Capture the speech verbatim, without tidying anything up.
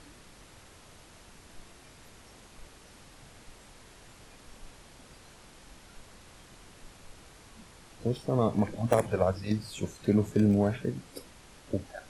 بص، انا محمود عبد العزيز شفت له فيلم واحد